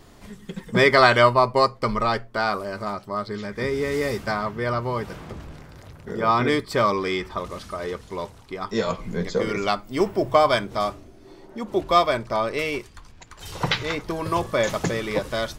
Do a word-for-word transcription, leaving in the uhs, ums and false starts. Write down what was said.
Meikäläinen on vaan bottom right täällä ja saat vaan silleen, että ei ei ei, tää on vielä voitettu. Ja mm. nyt se on lethal, koska ei oo blokkia. Joo, nyt ja se kyllä. On. Jupu kaventaa. Jupu kaventaa, ei, ei tuu nopeeta peliä tästä.